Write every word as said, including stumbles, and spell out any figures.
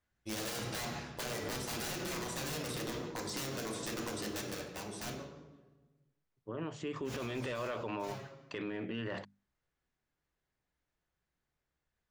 y alerta, puede no estar dentro, no estar dentro, siendo consciente, no siendo consciente de que la están usando. Bueno, sí, justamente ahora como que me la